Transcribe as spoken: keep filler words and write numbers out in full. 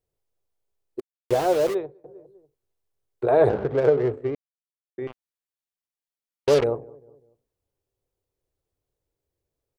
Ya, dale. Claro, claro que sí. Sí. Bueno.